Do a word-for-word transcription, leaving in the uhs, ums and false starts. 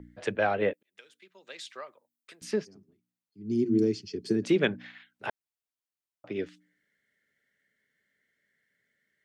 That's about it. Those people, they struggle consistently. You need relationships. And it's even, I copy of